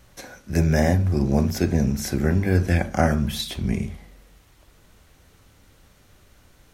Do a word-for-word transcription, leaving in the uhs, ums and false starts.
The men will once again surrender their arms to me.